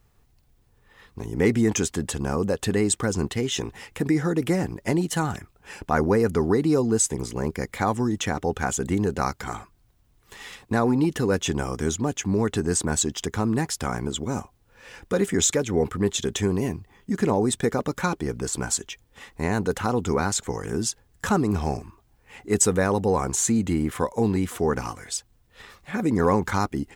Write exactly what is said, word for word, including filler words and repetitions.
Now, you may be interested to know that today's presentation can be heard again anytime by way of the radio listings link at calvary chapel pasadena dot com. Now, we need to let you know there's much more to this message to come next time as well. But if your schedule won't permit you to tune in, you can always pick up a copy of this message. And the title to ask for is Coming Home. It's available on C D for only four dollars. Having your own copy